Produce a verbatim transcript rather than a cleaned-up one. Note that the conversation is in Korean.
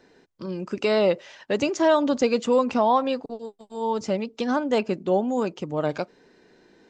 음, 그게 웨딩 촬영도 되게 좋은 경험이고 재밌긴 한데 그 너무 이렇게 뭐랄까